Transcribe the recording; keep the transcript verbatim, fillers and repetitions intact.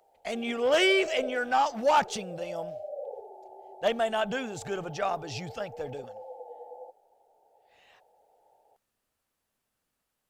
and you leave and you're not watching them, they may not do as good of a job as you think they're doing.